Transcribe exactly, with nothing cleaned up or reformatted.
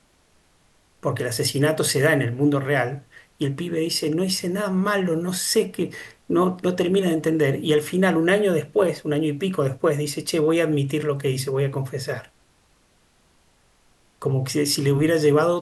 porque el asesinato se da en el mundo real, y el pibe dice, no hice nada malo, no sé qué, no, no termina de entender, y al final, un año después, un año y pico después, dice, che, voy a admitir lo que hice, voy a confesar, como que si le hubiera llevado